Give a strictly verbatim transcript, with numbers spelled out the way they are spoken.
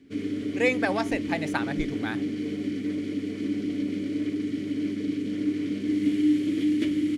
เร่งแปลว่าเสร็จภายในสามนาทีถูกไหม